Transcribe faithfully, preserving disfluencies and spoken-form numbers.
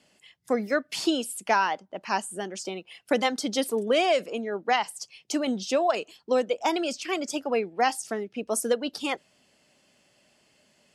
for your peace, God, that passes understanding, for them to just live in your rest, to enjoy. Lord, the enemy is trying to take away rest from your people so that we can't